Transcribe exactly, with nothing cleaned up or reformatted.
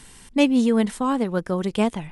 Maybe you and father will go together.